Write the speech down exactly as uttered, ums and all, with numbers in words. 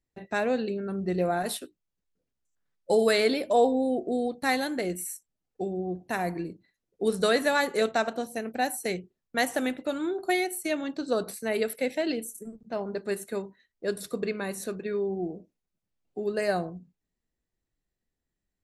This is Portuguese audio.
Parolin o nome dele, eu acho. Ou ele ou o, o tailandês, o Tagli. Os dois eu, eu tava torcendo pra ser. Mas também porque eu não conhecia muitos outros, né? E eu fiquei feliz. Então, depois que eu, eu descobri mais sobre o, o Leão.